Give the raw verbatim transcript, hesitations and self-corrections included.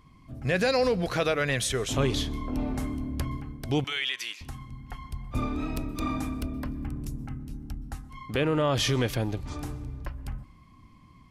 Neden onu bu kadar önemsiyorsun? Hayır. Bu böyle değil. Ben ona aşığım efendim.